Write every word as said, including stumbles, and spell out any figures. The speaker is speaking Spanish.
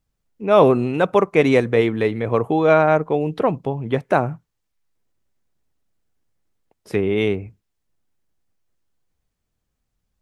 No, una porquería el Beyblade. Mejor jugar con un trompo. Ya está. Sí.